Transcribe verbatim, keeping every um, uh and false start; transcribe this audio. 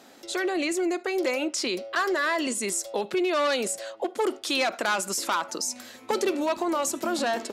Jornalismo independente, análises, opiniões, o porquê atrás dos fatos. Contribua com o nosso projeto.